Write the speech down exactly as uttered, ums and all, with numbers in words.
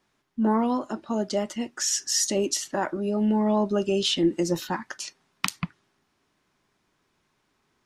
Moral apologetics states that real moral obligation is a fact.